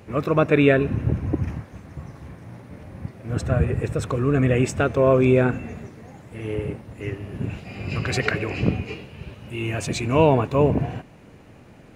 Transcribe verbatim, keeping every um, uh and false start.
En otro material, no está, estas columnas, mira, ahí está todavía eh, el, lo que se cayó y asesinó, mató.